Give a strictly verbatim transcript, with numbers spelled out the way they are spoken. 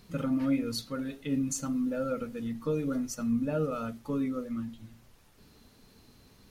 removidos por el ensamblador del código ensamblado a código de máquina.